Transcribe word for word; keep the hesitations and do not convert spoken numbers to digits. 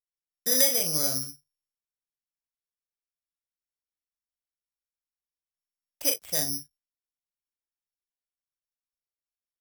living room, kitchen,